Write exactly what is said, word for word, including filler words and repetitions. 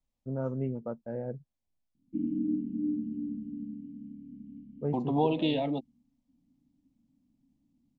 ना अब नहीं हो पाता यार। वही सोच फुटबॉल रहा की हूँ। यार,